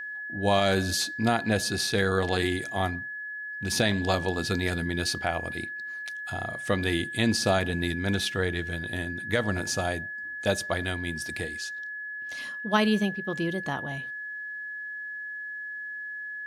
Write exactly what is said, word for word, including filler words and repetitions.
was not necessarily on the same level as any other municipality. Uh, from the inside and the administrative and, and governance side, that's by no means the case. Why do you think people viewed it that way?